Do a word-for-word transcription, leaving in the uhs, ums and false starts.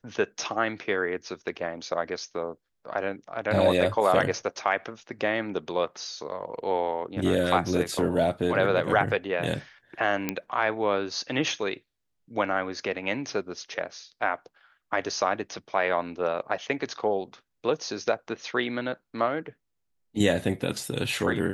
the time periods of the game. So I guess the I don't I don't know Uh, what they yeah, call it. I fair. guess the type of the game, the Blitz or, or you know, Yeah, classic Blitz or or Rapid or whatever that whatever. rapid, yeah. Yeah. And I was initially, when I was getting into this chess app, I decided to play on the, I think it's called Blitz. Is that the three minute mode? Yeah, I think that's the Three. shorter